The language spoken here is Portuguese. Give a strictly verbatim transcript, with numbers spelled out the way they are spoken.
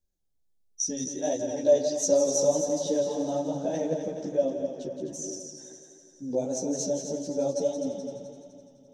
Sim, sim. É, na verdade, só, só um Cristiano Ronaldo carrega Portugal, né? Tipo isso. Embora a seleção de Portugal tenha